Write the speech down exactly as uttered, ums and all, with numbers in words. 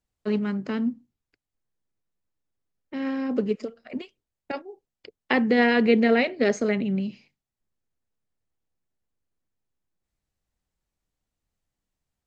Kalimantan. Ah, begitulah. Ini kamu ada agenda lain nggak selain ini?